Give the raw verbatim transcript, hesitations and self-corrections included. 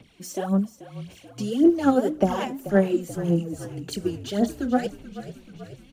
Stone, do you know that that phrase means to be just the right